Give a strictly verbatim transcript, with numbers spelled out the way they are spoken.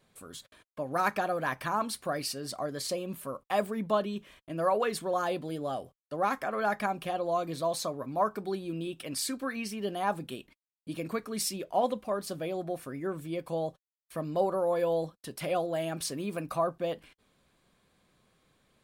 offers. But rock auto dot com's prices are the same for everybody, and they're always reliably low. The rock auto dot com catalog is also remarkably unique and super easy to navigate. You can quickly see all the parts available for your vehicle, from motor oil to tail lamps and even carpet.